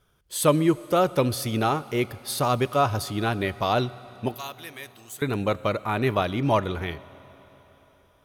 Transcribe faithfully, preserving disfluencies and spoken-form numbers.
سمیکتا تمسینا ایک سابقہ حسینہ نیپال مقابلے میں دوسرے نمبر پر آنے والی ماڈل ہیں۔